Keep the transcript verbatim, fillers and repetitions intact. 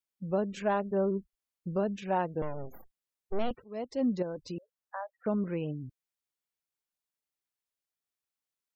Bedraggle, bedraggle. Make wet and dirty, as from rain.